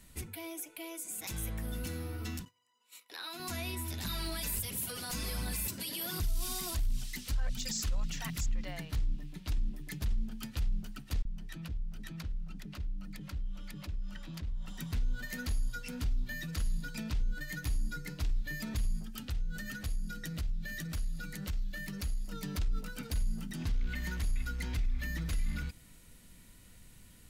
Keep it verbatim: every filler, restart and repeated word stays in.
Crazy, crazy, sexy, cool. And I'm wasted, I'm wasted for lonely ones for you. Purchase your tracks today.